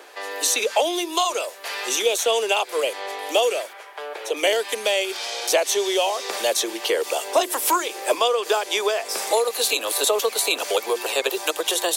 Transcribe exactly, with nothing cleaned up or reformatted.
You see, only Moto is U S owned and operated. Moto. It's American-made. That's who we are, and that's who we care about. Play for free at moto dot U S. Moto Casinos, the social casino. Void where prohibited. No purchase necessary.